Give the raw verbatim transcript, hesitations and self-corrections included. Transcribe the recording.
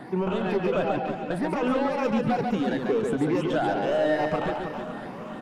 Il momento di partire. Mi sembra l'ora di partire questo, di viaggiare. Eh,